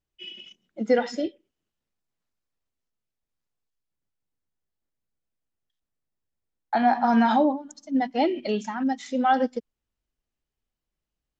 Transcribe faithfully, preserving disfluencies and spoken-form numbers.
انتي رحتي؟ انا انا هو هو نفس المكان اللي اتعمل فيه معرض الكتاب.